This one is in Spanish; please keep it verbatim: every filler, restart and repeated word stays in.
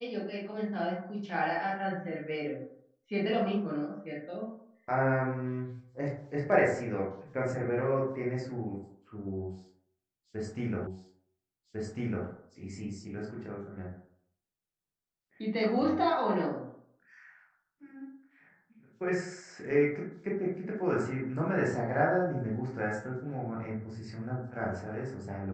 Yo que he comenzado a escuchar a, a Cancerbero. Si es de lo mismo, ¿no? ¿Cierto? Am, es, es parecido. Cancerbero tiene su, su, su estilo, su estilo. Sí, sí, sí lo he escuchado también. ¿Y te Sí. gusta o no? Mm, Pues, eh, ¿qué, qué te, qué te puedo decir? No me desagrada ni me gusta. Estoy como en posición neutral, ¿sabes? O sea,